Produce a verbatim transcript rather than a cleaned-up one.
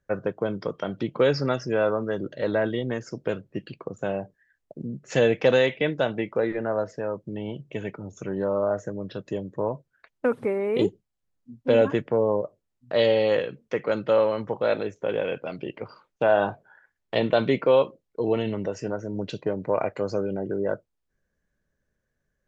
A ver, te cuento, Tampico es una ciudad donde el, el alien es súper típico, o sea, se cree que en Tampico hay una base ovni que se construyó hace mucho tiempo, Ok. y, pero Ajá. tipo, eh, te cuento un poco de la historia de Tampico. O sea, en Tampico hubo una inundación hace mucho tiempo a causa de una lluvia